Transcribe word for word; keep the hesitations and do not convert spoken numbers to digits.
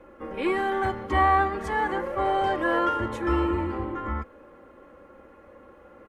You look down to the foot of the tree.